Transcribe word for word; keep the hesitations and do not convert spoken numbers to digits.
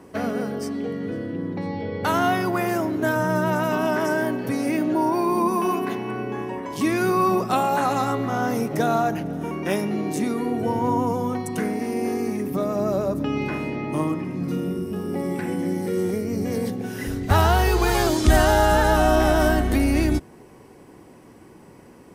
I will not be moved. You are my God, and you won't give up on me. I will not